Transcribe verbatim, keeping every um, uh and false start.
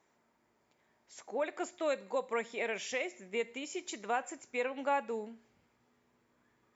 сколько стоит gopro hero шесть в две тысячи двадцать первом году